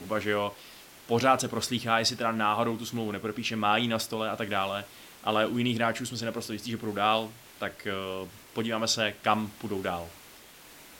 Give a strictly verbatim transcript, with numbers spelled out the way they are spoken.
kluba, že jo. Pořád se proslýchá, jestli teda náhodou tu smlouvu nepodepíše, má jí na stole a tak dále, ale u jiných hráčů jsme si naprosto jistí, že půjdou dál, tak uh, podíváme se, kam půjdou dál.